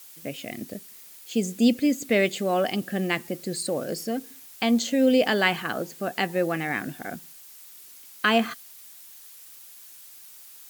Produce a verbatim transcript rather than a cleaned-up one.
efficient. She's deeply spiritual and connected to Source, and truly a lighthouse for everyone around her. I